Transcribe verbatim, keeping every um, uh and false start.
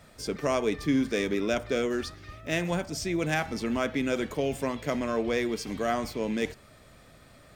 So probably Tuesday will be leftovers, and we'll have to see what happens. There might be another cold front coming our way with some groundswell mix.